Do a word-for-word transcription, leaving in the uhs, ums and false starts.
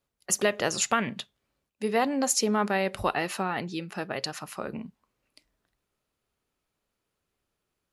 Es bleibt also spannend. Wir werden das Thema bei ProAlpha in jedem Fall weiter verfolgen.